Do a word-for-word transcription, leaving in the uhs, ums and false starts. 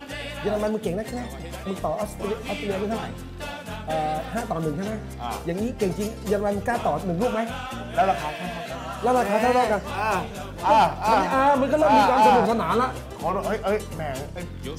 เยอรมันมึงเก่งนักใช่ไหมมึงต่อออสเตรเลียออสเตรเลียได้เท่าไหร่ห้าต่อหนึ่งใช่ไหมอย่างนี้เก่งจริงเยอรมันกล้าต่อหนึ่งลูกไหมแล้วราคาแล้วราคาเท่ากันอ่าอ่าอ่ามันก็เริ่มมีความสนุกสนานละขอเอ้ยเอ้ยแหม